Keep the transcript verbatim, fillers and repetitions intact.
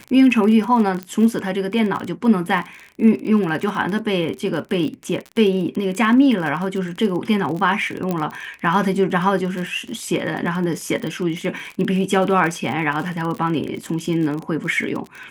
运行程序后呢，从此它这个电脑就不能再运用了，就好像它被这个被解被那个加密了，然后就是这个电脑无法使用了，然后它就然后就是写的，然后呢写的数据是你必须交多少钱，然后它才会帮你重新能恢复使用。